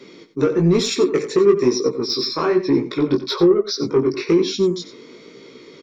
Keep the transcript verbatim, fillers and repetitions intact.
The initial activities of the society included talks and publications